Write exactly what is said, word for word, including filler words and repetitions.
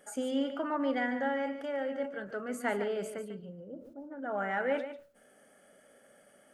Sí, como mirando a ver qué doy, de pronto me sale esta. Yo dije, "Eh, bueno, la voy a ver".